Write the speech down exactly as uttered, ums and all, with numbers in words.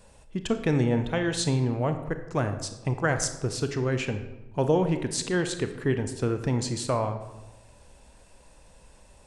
He took in the entire scene in one quick glance and grasped the situation, although he could scarce give credence to the things he saw.